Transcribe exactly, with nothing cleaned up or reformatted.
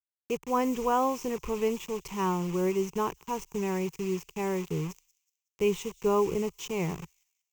If one dwells in a provincial town where it is not customary to use carriages, they should go in a chair.